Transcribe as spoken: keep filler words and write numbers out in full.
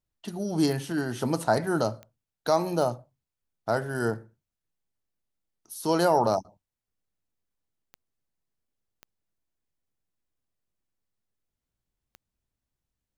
这个物品是什么材质的？钢的还是塑料的？